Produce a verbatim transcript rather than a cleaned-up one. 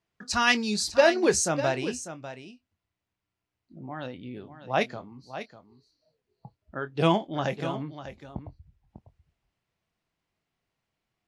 time you spend time with somebody, with somebody, the more that you more like that you them, like them, or don't or like don't them, like them.